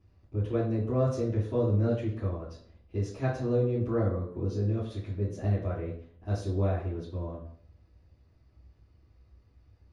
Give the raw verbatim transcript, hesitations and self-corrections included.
But when they brought him before the military court, his Catalonian brogue was enough to convince anybody as to where he was born.